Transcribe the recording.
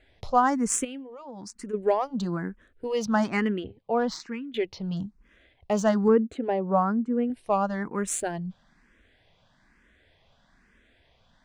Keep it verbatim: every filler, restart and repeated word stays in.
apply the same rules to the wrongdoer who is my enemy or a stranger to me, as I would to my wrongdoing father or son.